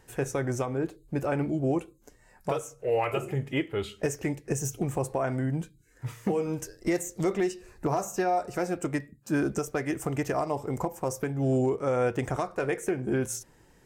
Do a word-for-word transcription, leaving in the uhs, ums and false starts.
Fässer gesammelt mit einem U-Boot. Was, das, oh, das klingt episch. Es klingt, es ist unfassbar ermüdend. Und jetzt wirklich, du hast ja, ich weiß nicht, ob du das bei, von G T A noch im Kopf hast, wenn du äh, den Charakter wechseln willst,